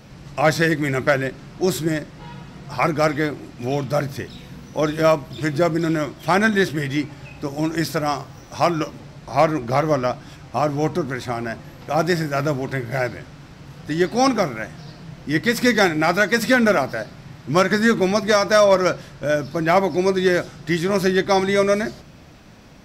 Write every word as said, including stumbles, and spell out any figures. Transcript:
आज से एक महीना पहले उसमें हर घर के वोट दर्ज थे और अब फिर जब इन्होंने फाइनल लिस्ट भेजी तो उन इस तरह हर हर घर वाला हर वोटर परेशान है, आधे से ज़्यादा वोटें गायब हैं। तो ये कौन कर रहा है? ये किसके नादरा किसके अंडर आता है? मरकज़ी हुकूमत के आता है और पंजाब हुकूमत ये टीचरों से ये काम लिया उन्होंने।